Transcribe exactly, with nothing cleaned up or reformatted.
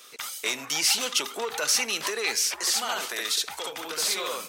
En dieciocho cuotas sin interés. Smartech Computación.